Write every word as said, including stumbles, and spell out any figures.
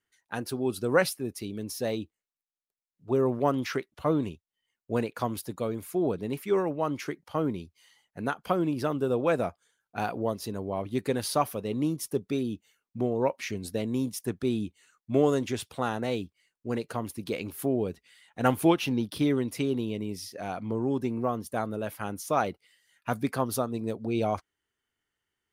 and towards the rest of the team and say, we're a one-trick pony when it comes to going forward. And if you're a one-trick pony and that pony's under the weather uh, once in a while, you're going to suffer. There needs to be more options. There needs to be more than just plan A when it comes to getting forward. And unfortunately, Kieran Tierney and his uh, marauding runs down the left-hand side have become something that we are